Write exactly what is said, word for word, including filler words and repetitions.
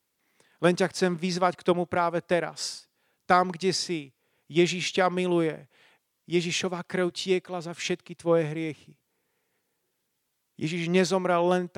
Len ťa chcem vyzvať k tomu práve teraz. Tam, kde si, Ježiš ťa miluje. Ježišova krv tiekla za všetky tvoje hriechy. Ježiš nezomrel len